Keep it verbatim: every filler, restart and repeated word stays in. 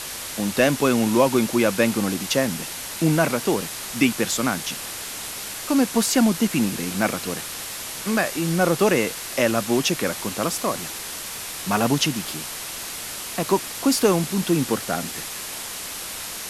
Un tempo e un luogo in cui avvengono le vicende, un narratore, dei personaggi. Come possiamo definire il narratore? Beh, il narratore è la voce che racconta la storia. Ma la voce di chi? Ecco, questo è un punto importante.